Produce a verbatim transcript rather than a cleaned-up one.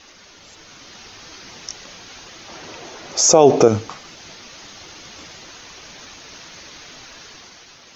салта